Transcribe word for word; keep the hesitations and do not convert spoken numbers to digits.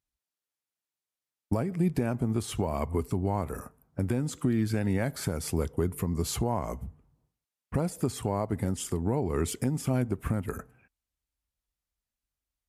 Lightly dampen the swab with the water, and then squeeze any excess liquid from the swab. Press the swab against the rollers inside the printer